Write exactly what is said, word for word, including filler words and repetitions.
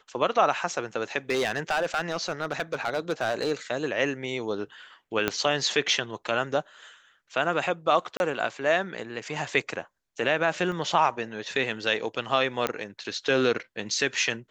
فبرضه على حسب انت بتحب ايه. يعني انت عارف عني اصلا ان انا بحب الحاجات بتاع الايه الخيال العلمي وال والساينس فيكشن والكلام ده. فانا بحب اكتر الافلام اللي فيها فكره. تلاقي بقى فيلم صعب انه يتفهم زي اوبنهايمر، انترستيلر، انسبشن،